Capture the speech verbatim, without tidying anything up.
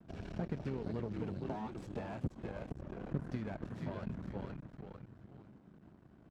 I could do a little bit of box death. Let's do that for fun. fun.